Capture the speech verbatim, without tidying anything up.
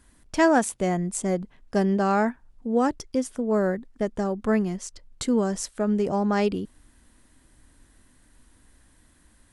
Tell us then, said Gundar, what is the word that thou bringest to us from the Almighty?